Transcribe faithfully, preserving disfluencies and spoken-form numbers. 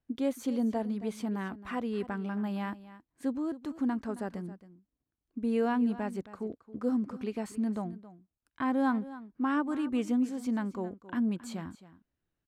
Gas सिलिन्डारनि बेसेना फारियै बांलांनाया जोबोद दुखुनांथाव जादों। बेयो आंनि बाजेटखौ गोहोम खोख्लैगासिनो दं, आरो आं माबोरै बेजों जुजिनांगौ आं मिथिया।